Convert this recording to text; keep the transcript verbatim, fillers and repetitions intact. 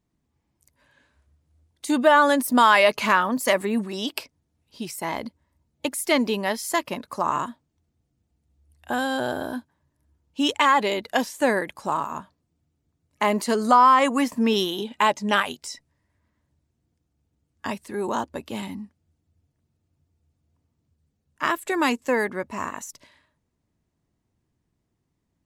"To balance my accounts every week," he said, extending a second claw. Uh, he added a third claw. "And to lie with me at night." I threw up again. After my third repast,